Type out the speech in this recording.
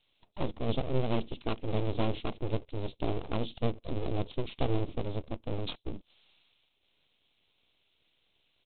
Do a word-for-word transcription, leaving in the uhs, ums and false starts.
aus großer Ungerechtigkeit in den Gesellschaften gibt, die sich dann ausdrückt in einer Zustimmung für diese Populisten.